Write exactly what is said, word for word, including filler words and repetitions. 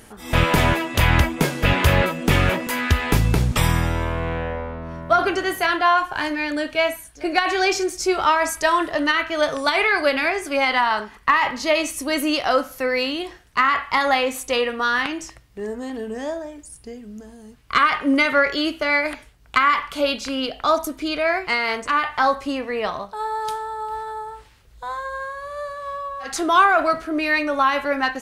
Welcome to the Sound Off. I'm Erin Lucas. Congratulations to our Stoned Immaculate Lighter winners. We had um, at J Swizzy oh three, at L A State of Mind, I'm in an L A state of mind, at Never Ether, at K G Ultipeter, and at L P Real. Uh, uh. Tomorrow we're premiering the live room episode